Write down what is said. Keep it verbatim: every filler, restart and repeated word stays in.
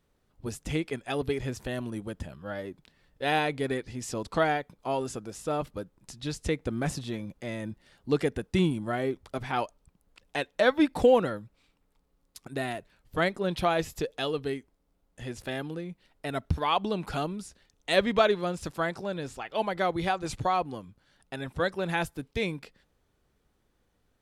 was take and elevate his family with him, right? Yeah, I get it. He sold crack, all this other stuff, but to just take the messaging and look at the theme, right, of how at every corner that Franklin tries to elevate his family and a problem comes, everybody runs to Franklin and it's like, oh my God, we have this problem. And then Franklin has to think,